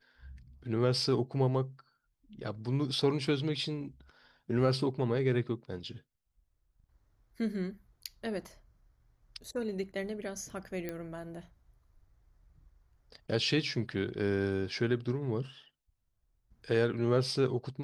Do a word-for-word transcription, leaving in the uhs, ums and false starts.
Üniversite okumamak, ya bunu sorunu çözmek için üniversite okumamaya gerek yok bence. Hı hı. Evet. Söylediklerine biraz hak veriyorum ben de. Ya şey çünkü e, şöyle bir durum var. Eğer üniversite okutma